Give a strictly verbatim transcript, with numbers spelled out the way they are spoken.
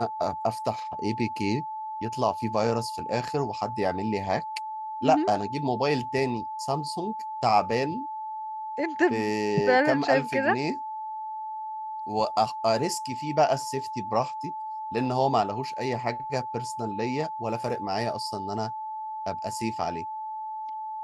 أ- افتح اي بي كي يطلع فيه فيروس في الاخر وحد يعمل لي هاك. لا، مهم. انا اجيب موبايل تاني سامسونج تعبان انت فعلا بكام شايف الف كده؟ جنيه واريسكي فيه بقى السيفتي براحتي، لان هو ما لهوش اي حاجه بيرسونال ليا ولا فارق معايا اصلا ان انا ابقى سيف عليه.